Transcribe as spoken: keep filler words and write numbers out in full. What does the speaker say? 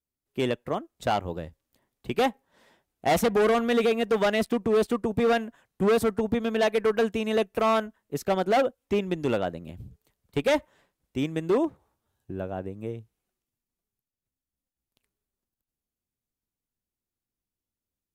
के इलेक्ट्रॉन चार हो गए। ठीक है, ऐसे बोरॉन में लिखेंगे तो one S to to S to to P one, to S और टू पी में मिला के टोटल तीन इलेक्ट्रॉन, इसका मतलब तीन बिंदु लगा देंगे। ठीक है, तीन बिंदु लगा देंगे।